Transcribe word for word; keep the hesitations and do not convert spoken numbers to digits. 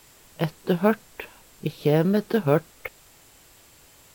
Etter hørt, vi kjem etter hørt.